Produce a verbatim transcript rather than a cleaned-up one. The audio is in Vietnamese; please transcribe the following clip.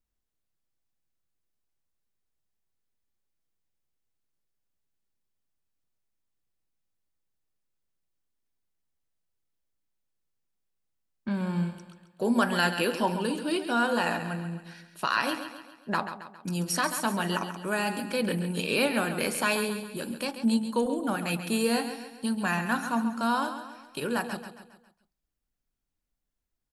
Ừm, của mình là kiểu thuần lý thuyết đó, là mình phải đọc nhiều sách xong rồi lọc ra những cái định nghĩa rồi để xây dựng các nghiên cứu nồi này kia á. Nhưng mà nó không có kiểu là thực